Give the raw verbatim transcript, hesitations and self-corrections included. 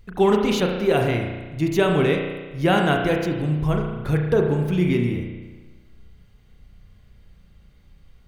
कोणती शक्ती आहे जिच्यामुळे या नात्याची गुंफण घट्ट गुंफली गेलीय?